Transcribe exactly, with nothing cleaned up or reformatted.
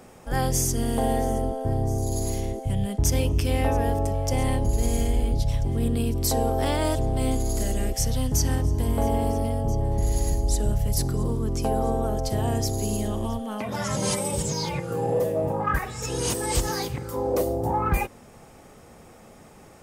And to take care of the damage, we need to admit that accidents happen. So if it's cool with you, I'll just be on my way.